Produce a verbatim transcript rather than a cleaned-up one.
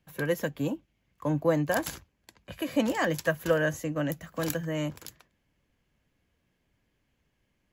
flores aquí, con cuentas. Es que es genial esta flor así, con estas cuentas de...